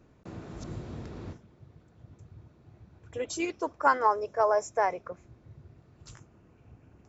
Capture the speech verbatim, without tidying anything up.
включи ютуб канал николай стариков